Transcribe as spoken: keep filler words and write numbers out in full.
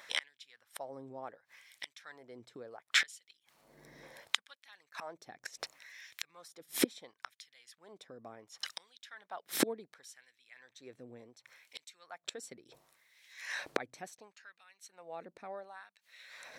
the energy of the falling water and turn it into electricity. To put that in context, the most efficient of today's wind turbines only turn about forty percent of the energy of the wind into electricity. By testing turbines in the water power lab,